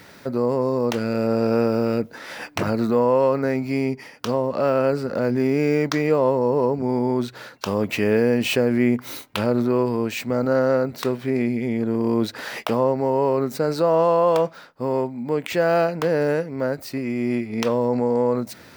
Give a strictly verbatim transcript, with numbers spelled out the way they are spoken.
دارد مردانگی را از علی بیاموز تا که شوی بر دشمنت تو پیروز. یا مرتضی حبک نعمتی یا مرتضی